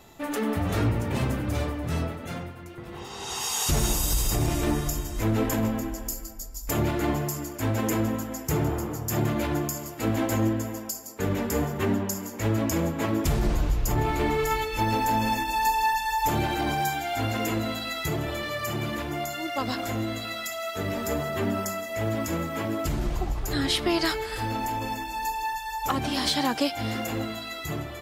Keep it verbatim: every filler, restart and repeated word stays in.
বাবা কখন আসবে এরা? আদি আসার আগে